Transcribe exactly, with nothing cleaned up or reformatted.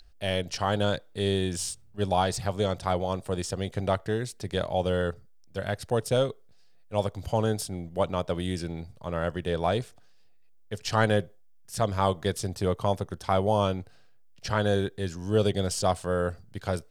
and China is relies heavily on Taiwan for the semiconductors to get all their, their exports out and all the components and whatnot that we use in on our everyday life. If China somehow gets into a conflict with Taiwan, China is really going to suffer because